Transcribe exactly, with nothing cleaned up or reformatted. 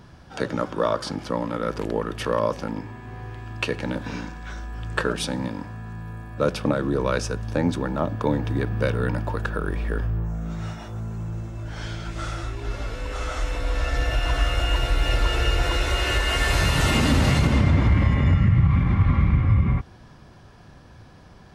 Picking up rocks and throwing it at the water trough and kicking it and cursing. And that's when I realized that things were not going to get better in a quick hurry here.